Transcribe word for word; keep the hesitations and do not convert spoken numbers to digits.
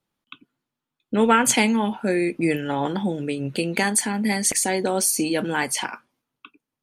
老闆請我去元朗紅棉徑間餐廳食西多士飲奶茶